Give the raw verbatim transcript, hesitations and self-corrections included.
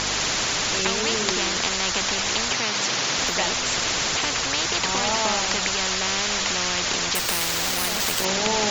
The weekend and negative interest rates have made it worthwhile to be a landlord in Japan once again.